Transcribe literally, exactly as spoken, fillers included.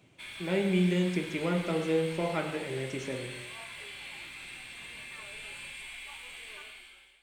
nine million fifty one thousand four hundred and ninety seven